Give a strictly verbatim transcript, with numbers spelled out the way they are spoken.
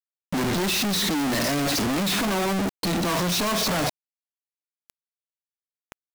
De plysje skien de earste mis fan oan dit noch in zelfstraat